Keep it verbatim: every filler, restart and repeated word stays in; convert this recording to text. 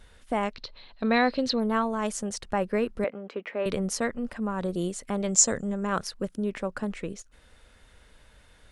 fact, Americans were now licensed by Great Britain to trade in certain commodities and in certain amounts with neutral countries.